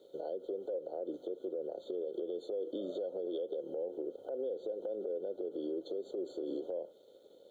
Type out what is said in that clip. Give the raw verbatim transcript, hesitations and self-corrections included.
哪一天在哪里接触的哪些人，有的时候印象会有点模糊，他没有相关的那个理由结束时以后，